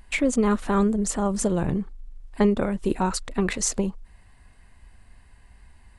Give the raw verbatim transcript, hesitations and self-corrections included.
Adventurers now found themselves alone, and Dorothy asked anxiously,